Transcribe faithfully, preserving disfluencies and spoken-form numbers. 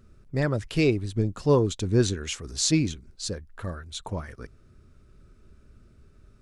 Mammoth Cave has been closed to visitors for the season, said Carnes quietly.